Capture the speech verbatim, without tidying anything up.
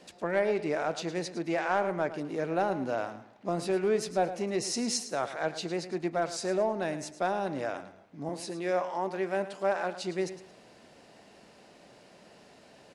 Brady, arcivescovo di Armagh in Irlanda, Monsignor Luis Martinez Sistach, arcivescovo di Barcelona in Spagna, Monsignor André ventitré, arcivescovo